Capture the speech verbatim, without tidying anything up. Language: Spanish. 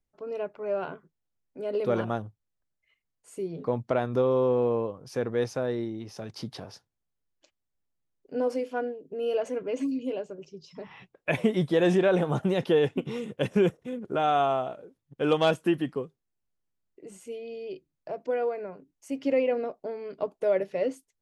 poner a prueba mi Tu alemán. alemán. Sí, Comprando cerveza y salchichas. no soy fan ni de la cerveza ni de la salchicha. Y quieres ir a Alemania, que es la, es lo más típico. Sí, ah, pero bueno, sí quiero ir a un, un Oktoberfest.